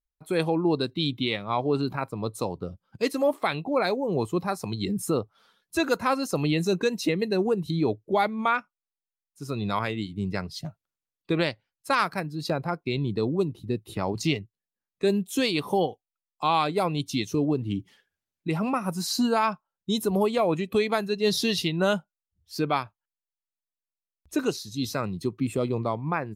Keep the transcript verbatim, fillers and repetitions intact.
最后落的地点啊，或者是他怎么走的，诶，怎么反过来问我说他什么颜色？这个它是什么颜色跟前面的问题有关吗？这时候你脑海里一定这样想，对不对？乍看之下，他给你的问题的条件跟最后啊要你解出的问题两码子事啊，你怎么会要我去推翻这件事情呢？是吧？这个实际上你就必须要用到慢